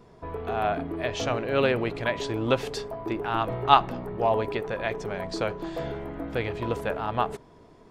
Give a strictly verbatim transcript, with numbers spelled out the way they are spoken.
Uh, as shown earlier, we can actually lift the arm up while we get that activating. So I think if you lift that arm up,